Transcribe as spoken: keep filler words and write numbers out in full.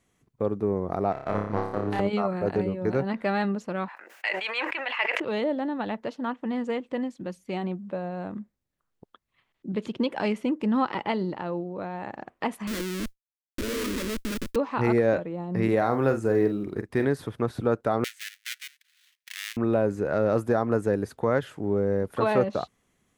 برضه ألعب مع أصحابي ننزل نلعب ايوه بادل ايوه، وكده. انا كمان بصراحه دي يمكن من الحاجات القليله اللي انا ما لعبتهاش. انا عارفه ان هي زي التنس، بس يعني ب... بتكنيك اي ثينك ان هو اقل او آه، اسهل، مفتوحه هي اكتر يعني. هي عاملة زي التنس وفي نفس الوقت عاملة عاملة زي- قصدي عاملة زي الاسكواش وفي نفس الوقت سكواش.